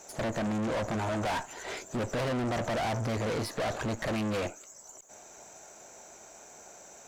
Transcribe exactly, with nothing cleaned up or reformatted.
इस तरह का मेन्यू ओपन होगा। ये पहले नंबर पर आप देख रहे हैं, इस पे आप क्लिक करेंगे।